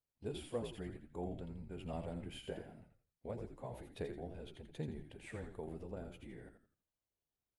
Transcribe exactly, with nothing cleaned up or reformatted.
This frustrated Golden does not understand why the coffee table has continued to shrink over the last year.